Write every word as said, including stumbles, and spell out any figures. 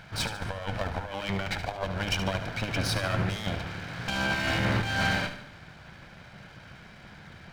serve a, a growing metropolitan region like the Puget Sound need.